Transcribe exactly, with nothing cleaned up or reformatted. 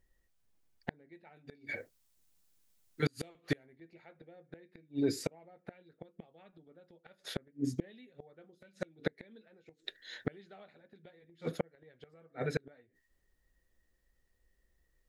انا جيت عند ال... بالظبط، يعني جيت لحد بقى بدايه الصراع بقى بتاع الاخوات مع بعض وبدات وقفت. فبالنسبه لي هو ده مسلسل متكامل انا شفته، ماليش دعوه الحلقات الباقيه دي مش هتفرج عليها، مش عايز اعرف الاحداث الباقيه.